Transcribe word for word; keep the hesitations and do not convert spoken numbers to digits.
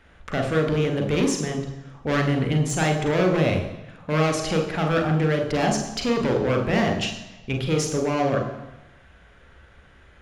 preferably in the basement or in an inside doorway, or else take cover under a desk, table, or bench in case the wall or